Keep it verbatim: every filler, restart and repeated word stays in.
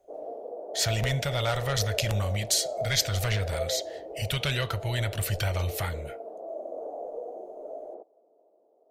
S'alimenta de larves de quironòmids, restes vegetals i tot allò que puguin aprofitar del fang.